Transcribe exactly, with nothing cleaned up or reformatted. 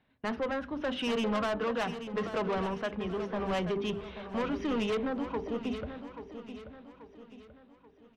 Na Slovensku sa šíri nová droga. Bez problémov sa k nej dostanú aj deti. Môžu si ju jednoducho kúpiť